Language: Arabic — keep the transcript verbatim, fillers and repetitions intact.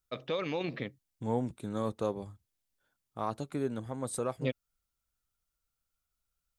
ابطال ممكن. ممكن اه طبعا. اعتقد ان محمد صلاح ممكن.